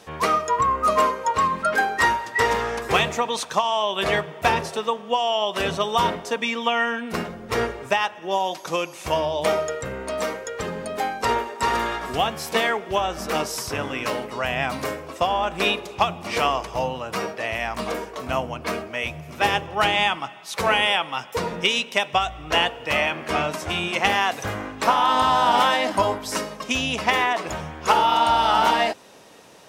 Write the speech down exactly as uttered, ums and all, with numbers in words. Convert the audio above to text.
When trouble's called and your back's to the wall, there's a lot to be learned. That wall could fall. Once there was a silly old ram, thought he'd punch a hole in the dam. No one could make that ram scram. He kept butting that dam 'cause he had high hopes. He had high